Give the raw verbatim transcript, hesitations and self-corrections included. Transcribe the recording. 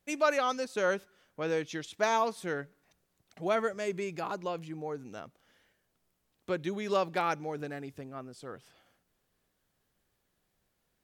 Anybody on this earth, whether it's your spouse or whoever it may be, God loves you more than them. But do we love God more than anything on this earth?